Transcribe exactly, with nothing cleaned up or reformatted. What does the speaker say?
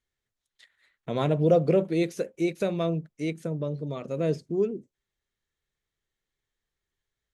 हमारा पूरा ग्रुप एक स, एक संग बंक एक संग बंक मारता था स्कूल।